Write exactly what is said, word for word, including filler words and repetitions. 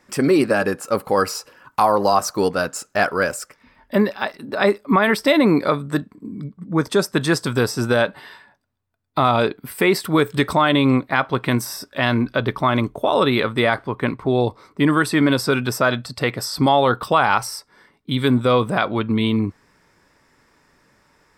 to me that it's, of course, our law school that's at risk. And I, I, my understanding of the, with just the gist of this is that uh, faced with declining applicants and a declining quality of the applicant pool, the University of Minnesota decided to take a smaller class, even though that would mean